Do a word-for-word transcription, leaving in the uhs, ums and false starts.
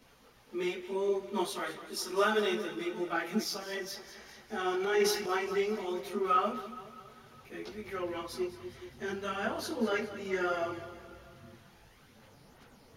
maple, no sorry, it's the laminated maple back and sides. Uh, nice binding all throughout. Okay, good girl, Roxy. And uh, I also like the uh,